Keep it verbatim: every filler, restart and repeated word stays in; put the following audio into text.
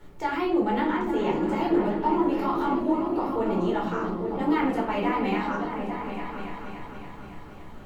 จะให้หนูมานั่งอัดเสียงจะให้หนูต้องมาวิเคราะห์คำพูดของคนอย่างนี้เหรอคะแล้วงานมันจะไปได้ไหมอะคะ